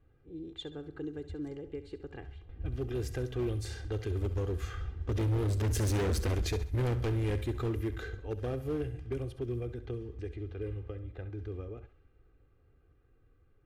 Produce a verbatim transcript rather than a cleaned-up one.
i trzeba wykonywać ją najlepiej, jak się potrafi. A w ogóle startując do tych wyborów, podejmując decyzję o starcie, miała Pani jakiekolwiek obawy, biorąc pod uwagę to, z jakiego terenu Pani kandydowała?